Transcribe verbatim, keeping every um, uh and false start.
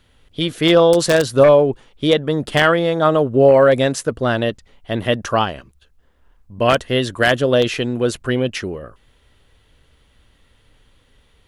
He feels as though he had been carrying on a war against the planet and had triumphed. But his gratulation was premature.